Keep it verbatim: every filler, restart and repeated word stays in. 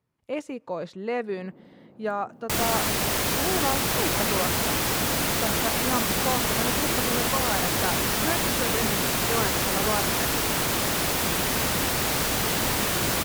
esikoislevyn. Ja tota, mulla on keikka tulossa tässä ihan kohta. Mä nyt muistasin vaan, että näyttäisi jo tehnyt tilannetta varten.